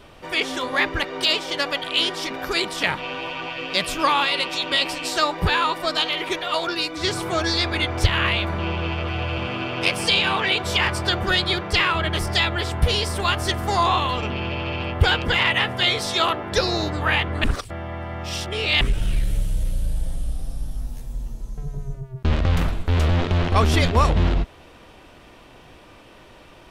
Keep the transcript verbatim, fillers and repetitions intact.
Official replication of an ancient creature. Its raw energy makes it so powerful that it can only exist for a limited time. It's the only chance to bring you down and establish peace once and for all. Prepare to face your doom, Redman. Schneer. Oh shit, whoa.